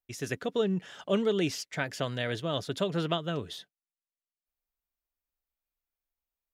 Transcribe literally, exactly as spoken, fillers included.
There's a couple of unreleased tracks on there as well. So talk to us about those.